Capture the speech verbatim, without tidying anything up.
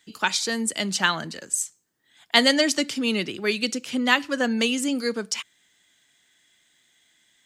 questions and challenges. And then there's the community, where you get to connect with an amazing group of